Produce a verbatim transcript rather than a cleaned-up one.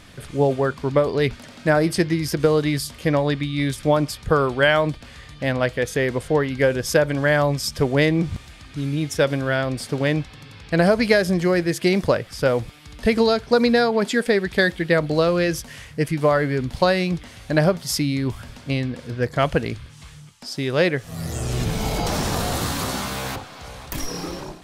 will work remotely. Now, each of these abilities can only be used once per round. And like I say before, you go to seven rounds to win. You need seven rounds to win. And I hope you guys enjoy this gameplay. So take a look. Let me know what your favorite character down below is if you've already been playing. And I hope to see you in the company. See you later.